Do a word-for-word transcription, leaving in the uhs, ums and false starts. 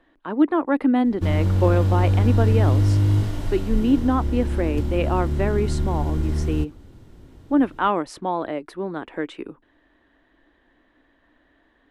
I would not recommend an egg boiled by anybody else, but you need not be afraid. They are very small, you see. One of our small eggs will not hurt you.